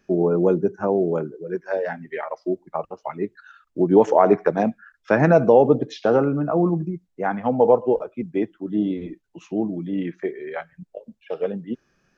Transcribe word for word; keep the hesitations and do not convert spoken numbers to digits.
ووالدتها ووالدها يعني بيعرفوك ويتعرفوا عليك وبيوافقوا عليك تمام. فهنا الضوابط بتشتغل من اول وجديد. يعني هم برضو اكيد بيت وليه اصول وليه يعني شغالين بيه،